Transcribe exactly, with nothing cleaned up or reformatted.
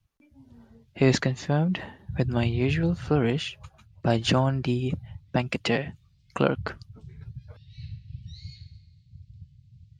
He was confirmed, with my usual flourish, by John D. Banketer, clerk.